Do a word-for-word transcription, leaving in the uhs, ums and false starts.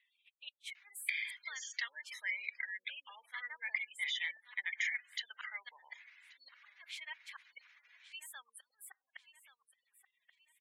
His stellar play earned all-star recognition and a trip to the Pro Bowl.